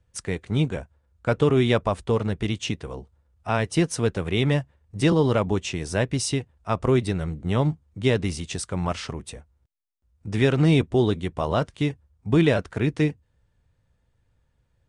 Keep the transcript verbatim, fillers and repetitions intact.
книга, которую я повторно перечитывал, а отец в это время делал рабочие записи о пройденном днем геодезическом маршруте. Дверные пологи палатки были открыты,